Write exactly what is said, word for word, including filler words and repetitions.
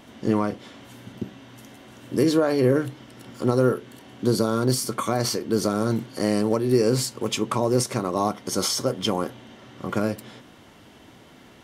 Anyway, these right here, another design. This is the classic design, and what it is, what you would call this kind of lock, is a slip joint. Okay,